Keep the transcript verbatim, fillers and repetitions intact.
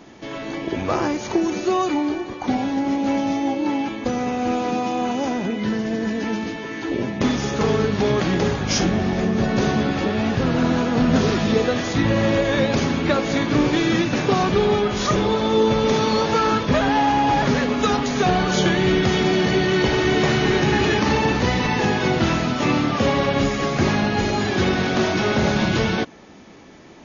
o mais kuzoru kupane u bistroj vodi čuvam jedan svijet kad si drugi odučuvam me dok sam živ.